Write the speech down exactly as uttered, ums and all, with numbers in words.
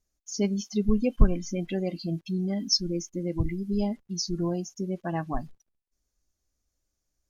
Se distribuye por el centro de Argentina, sureste de Bolivia y suroeste de Paraguay.